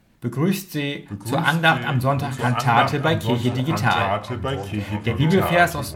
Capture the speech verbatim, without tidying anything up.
Begrüßt Sie Begrüßt zur Andacht am Sonntag Kantate bei Kirche Digital. Der Bibelvers aus